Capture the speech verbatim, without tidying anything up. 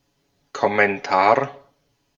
Kommentar